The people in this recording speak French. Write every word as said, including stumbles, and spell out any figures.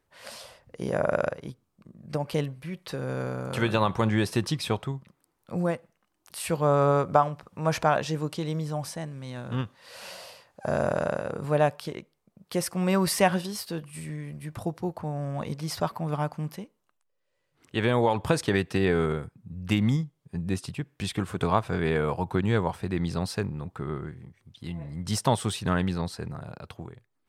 Et, euh, et dans quel but euh... Tu veux dire d'un point de vue esthétique surtout ? Ouais. Sur, euh, bah on, moi, je parle, j'évoquais les mises en scène, mais euh, mmh. euh, voilà, qu'est-ce qu'on met au service du, du propos qu'on, et de l'histoire qu'on veut raconter ? Il y avait un WordPress qui avait été euh, démis, destitué, puisque le photographe avait euh, reconnu avoir fait des mises en scène. Donc, euh, il y a une, une distance aussi dans la mise en scène à, à trouver.